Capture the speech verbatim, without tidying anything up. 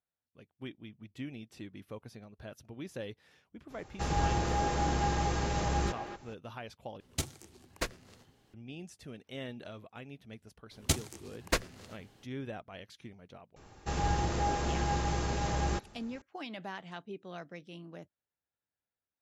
Like we, we, we do need to be focusing on the pets, but we say we provide peace of mind, top, the, the highest quality. The means to an end of I need to make this person feel good, and I do that by executing my job well. Yeah. And your point about how people are breaking with